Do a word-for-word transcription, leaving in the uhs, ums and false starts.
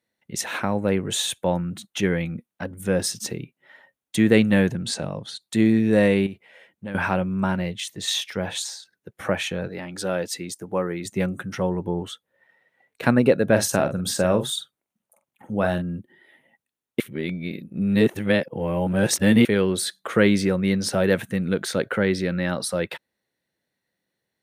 It's how they respond during adversity. Do they know themselves? Do they know how to manage the stress, the pressure, the anxieties, the worries, the uncontrollables? Can they get the best out of themselves when it or almost and it feels crazy on the inside, everything looks like crazy on the outside?